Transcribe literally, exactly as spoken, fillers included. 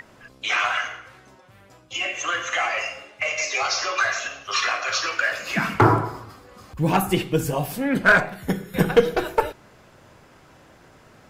Ja, jetzt wird's geil. Ey, du hast Lukas, du schlapperst Lukas, ja. Du hast dich besoffen?